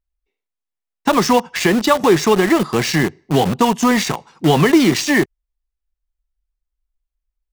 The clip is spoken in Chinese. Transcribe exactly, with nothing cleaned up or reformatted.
他们说神将会说的任何事，我们都遵守，我们立誓